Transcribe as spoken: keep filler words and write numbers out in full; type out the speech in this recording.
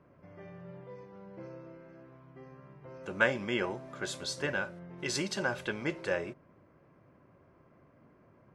The main meal, Christmas dinner, is eaten after midday